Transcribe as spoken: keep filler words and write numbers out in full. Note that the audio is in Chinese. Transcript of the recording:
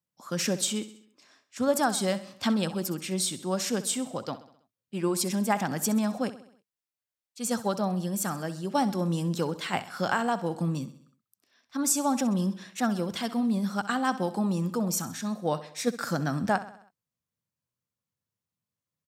和社区。除了教学，他们也会组织许多社区活动，比如学生家长的见面会。这些活动影响了一万多名犹太和阿拉伯公民。他们希望证明让犹太公民和阿拉伯公民共享生活是可能的。